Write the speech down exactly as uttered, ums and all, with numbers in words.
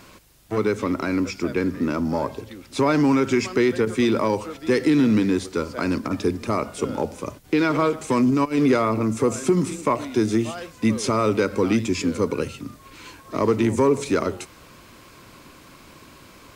wurde von einem Studenten ermordet. Zwei Monate später fiel auch der Innenminister einem Attentat zum Opfer. Innerhalb von neun Jahren verfünffachte sich die Zahl der politischen Verbrechen. Aber die Wolfsjagd